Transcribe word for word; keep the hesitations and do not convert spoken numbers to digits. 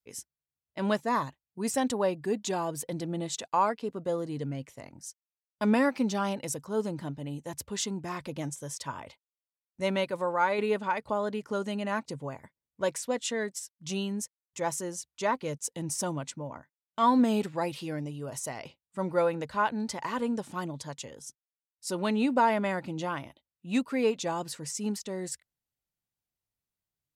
And with that, we sent away good jobs and diminished our capability to make things. American Giant is a clothing company that's pushing back against this tide. They make a variety of high-quality clothing and activewear, like sweatshirts, jeans, dresses, jackets, and so much more. All made right here in the U S A, from growing the cotton to adding the final touches. So when you buy American Giant, you create jobs for seamsters,